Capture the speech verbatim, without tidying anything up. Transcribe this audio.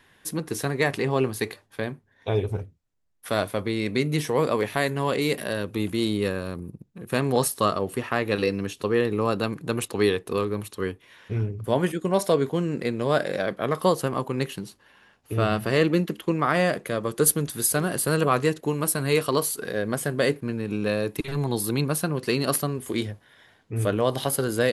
بس انت السنه الجايه هتلاقيه هو اللي ماسكها، فاهم؟ ايوه فاهم. ف- فبيدي شعور او ايحاء ان هو ايه، آه، بي بي آه، فاهم، واسطه او في حاجه، لان مش طبيعي اللي هو ده ده مش طبيعي، التدرج ده مش طبيعي. امم. فهو مش بيكون واسطه، هو بيكون ان هو علاقات، فاهم، او كونكشنز. امم. فهي البنت بتكون معايا كبارتيسيبنت في السنه السنه اللي بعديها تكون مثلا هي خلاص، آه، مثلا بقت من التيم المنظمين مثلا، وتلاقيني اصلا فوقيها. امم. فاللي هو ده حصل ازاي؟